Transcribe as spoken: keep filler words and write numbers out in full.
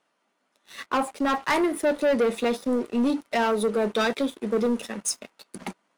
Auf knapp einem Viertel der Flächen liegt er sogar deutlich über dem Grenzwert.